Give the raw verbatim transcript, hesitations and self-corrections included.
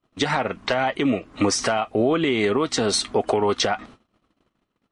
jihar ta Imo, Mister Wole Rochas Okorocha